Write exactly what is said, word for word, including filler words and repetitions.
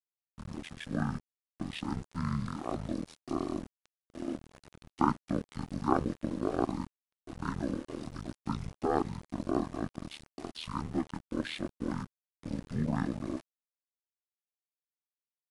muy presenti hanno uh, detto che dobbiamo trovare almeno, almeno tentare di trovare un'altra azienda che possa poi produrre un